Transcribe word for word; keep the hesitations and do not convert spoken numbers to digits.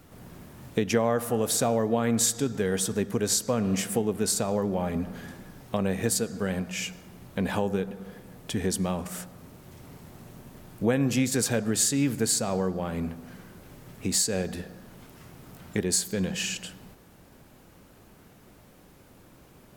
A jar full of sour wine stood there, so they put a sponge full of the sour wine on a hyssop branch and held it to his mouth. When Jesus had received the sour wine, he said, "It is finished."